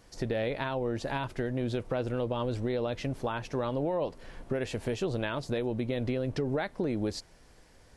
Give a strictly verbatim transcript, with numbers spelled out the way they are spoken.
Today, hours after news of President Obama's re-election flashed around the world, British officials announced they will begin dealing directly with